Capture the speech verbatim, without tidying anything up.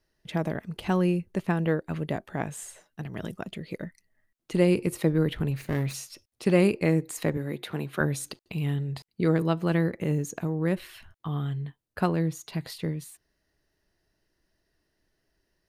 each other. I'm Kelly, the founder of Odette Press, and I'm really glad you're here. Today, it's February twenty-first. Today, it's February twenty-first, and your love letter is a riff on colors, textures.